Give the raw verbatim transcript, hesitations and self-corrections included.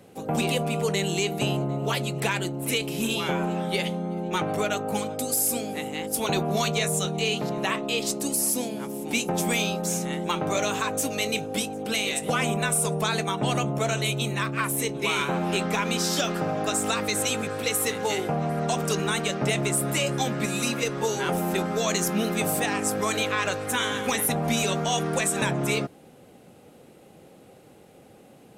Wicked people then living, why you gotta take heed? Yeah, my brother gone too soon. twenty-one years of age, that age too soon. Big dreams, my brother had too many big plans. Why he not surviving my other brother then in that accident? It got me shocked, cause life is irreplaceable. Up to now your death is still unbelievable. The world is moving fast, running out of time. When's it be a up, where's not dip?